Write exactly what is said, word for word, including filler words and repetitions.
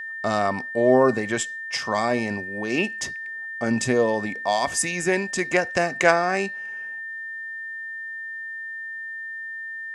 um, or they just try and wait until the off season to get that guy.